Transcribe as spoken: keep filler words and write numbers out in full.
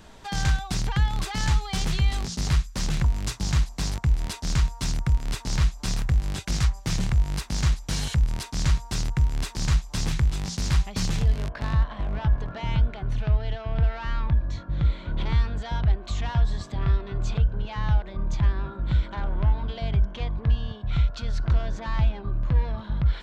I am